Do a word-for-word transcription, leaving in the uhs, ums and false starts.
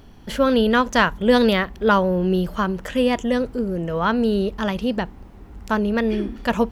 ช่วงนี้นอกจากเรื่องเนี้ยเรามีความเครียดเรื่องอื่นหรือว่ามีอะไรที่แบบตอนนี้มันกระทบ